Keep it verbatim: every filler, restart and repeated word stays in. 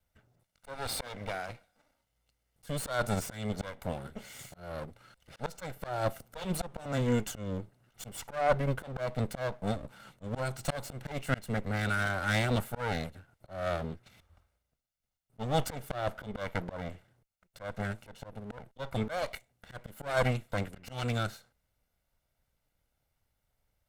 for this certain guy. Two sides of the same exact coin. Um, let's take five. Thumbs up on the YouTube. Subscribe. You can come back and talk. We'll, we'll have to talk some Patriots, McMahon. I, I am afraid. Um, but we'll take five. Come back, everybody. Tap in. Catch up on the break. Welcome back. Happy Friday. Thank you for joining us.